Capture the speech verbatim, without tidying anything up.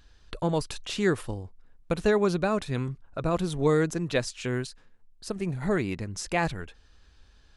almost cheerful, but there was about him, about his words and gestures, something hurried and scattered.